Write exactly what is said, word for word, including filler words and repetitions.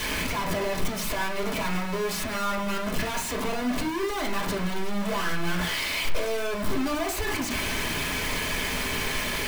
Cade l'artista americano Bruce Nauman, classe quarantuno, è nato in Indiana. E non è stato